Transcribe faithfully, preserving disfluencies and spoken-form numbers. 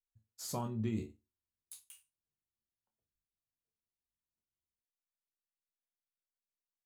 Sunday.